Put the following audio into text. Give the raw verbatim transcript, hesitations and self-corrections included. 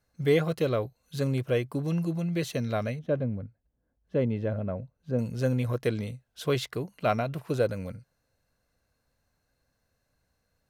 बे ह'टेलाव जोंनिफ्राय गुबुन-गुबुन बेसेन लानाय जादोंमोन, जायनि जाहोनाव जों जोंनि ह'टेलनि चइसखौ लाना दुखु जादोंमोन।